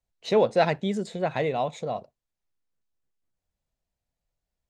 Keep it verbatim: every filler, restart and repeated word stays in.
其实我这还第一次吃在海底捞吃到的。